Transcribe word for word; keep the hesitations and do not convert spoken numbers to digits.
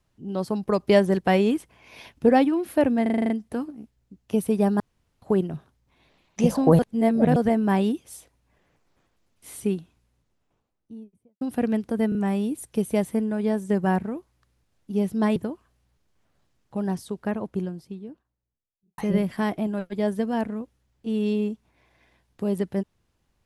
no son propias del país, pero hay un fermento que se llama juino y es un fermento de maíz, sí, y es un fermento de maíz que se hace en ollas de barro y es maíz con azúcar o piloncillo. Se deja en ollas de barro y pues depende.